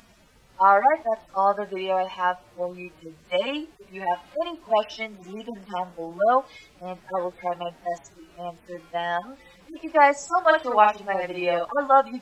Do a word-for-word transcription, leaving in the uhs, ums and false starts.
Alright, that's all the video I have for you today. If you have any questions, leave them down below, and I will try my best to answer them. Thank you guys so much for watching my video. I love you.